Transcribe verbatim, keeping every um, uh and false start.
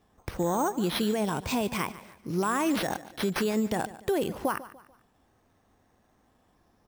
婆也是一位老太太 Liza 之间的对话。